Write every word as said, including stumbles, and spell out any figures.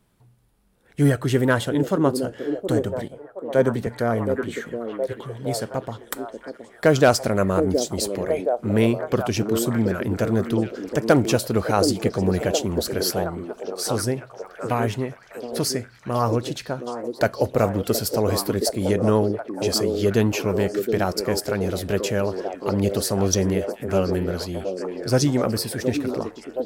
Jo, jakože vynášel informace. To je dobrý. To je dobrý, tak to já jim napíšu. Děkuji, měj se, papa. Každá strana má vnitřní spory. My, protože působíme na internetu, tak tam často dochází ke komunikačnímu zkreslení. Slzy? Vážně? Co si, malá holčička? Tak opravdu to se stalo historicky jednou, že se jeden člověk v pirátské straně rozbrečel a mě to samozřejmě velmi mrzí. Zařídím, aby si už neškrtla.